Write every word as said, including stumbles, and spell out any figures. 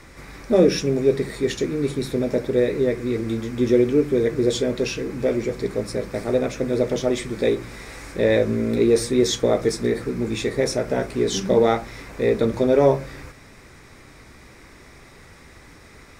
No już nie mówię o tych jeszcze innych instrumentach, które jak, jak didgeridoo, które jakby zaczynają też brać udział w tych koncertach, ale na przykład no, zapraszaliśmy tutaj, um, jest, jest szkoła, powiedzmy, mówi się Hesa, tak, jest szkoła Don Conero,